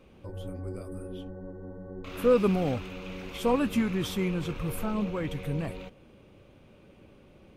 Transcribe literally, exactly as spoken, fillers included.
and with others. Furthermore, solitude is seen as a profound way to connect.